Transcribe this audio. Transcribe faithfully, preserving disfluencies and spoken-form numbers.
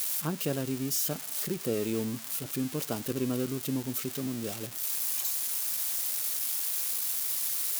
anche alla rivista Criterium, la più importante prima dell'ultimo conflitto mondiale.